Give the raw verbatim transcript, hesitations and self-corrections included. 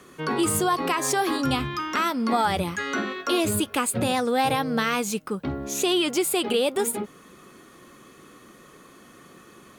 e sua cachorrinha, Amora. Esse castelo era mágico, cheio de segredos